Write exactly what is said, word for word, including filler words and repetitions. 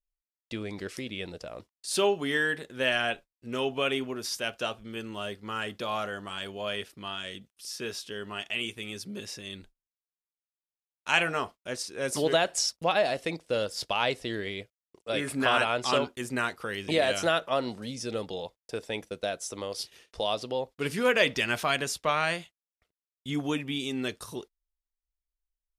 doing graffiti in the town. So weird that nobody would have stepped up and been like, my daughter, my wife, my sister, my anything is missing. I don't know. That's that's well. That's why I think the spy theory like is not on so un, is not crazy. Yeah, yeah, it's not unreasonable to think that that's the most plausible. But if you had identified a spy, you would be in the cl-